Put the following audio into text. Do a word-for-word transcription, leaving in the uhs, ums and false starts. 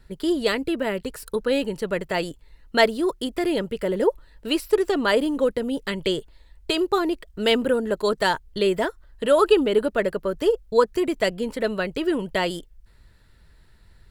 కి యాంటీబయాటిక్స్ ఉపయోగించబడతాయి మరియు ఇతర ఎంపికలలో విస్తృత మైరింగోటమీ అంటే టిమ్పానిక్ మెంబ్రేన్లో కోత లేదా రోగి మెరుగుపడకపోతే ఒత్తిడి తగ్గించడం వంటివి ఉంటాయి.